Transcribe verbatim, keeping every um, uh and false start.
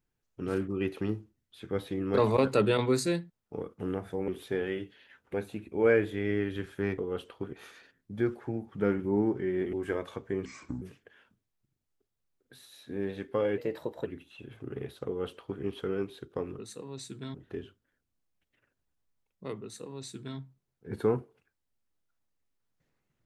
en algorithmie. Je sais pas, c'est une Ça matière. va, t'as bien bossé? Ouais, en informe une série. Plastique. Ouais, j'ai j'ai fait, ouais, je trouvais deux cours d'algo et où j'ai rattrapé une. C'est- J'ai pas été trop productif, mais ça va, je trouve une semaine, c'est pas mal Bah, ça va, c'est bien. déjà. Ouais, bah ça va, c'est bien. Et toi?